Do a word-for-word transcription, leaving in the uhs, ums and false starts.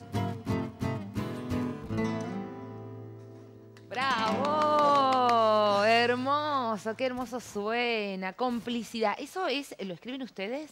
¡Bravo! Hermoso, qué hermoso suena. Complicidad. ¿Eso es, lo escriben ustedes?